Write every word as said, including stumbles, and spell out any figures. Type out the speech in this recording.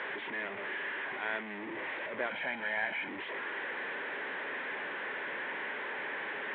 just now um, about chain reactions.